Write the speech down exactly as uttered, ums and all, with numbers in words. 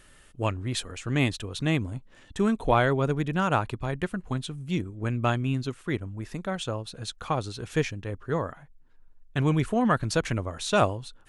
One resource remains to us, namely, to inquire whether we do not occupy different points of view when by means of freedom we think ourselves as causes efficient a priori. And when we form our conception of ourselves,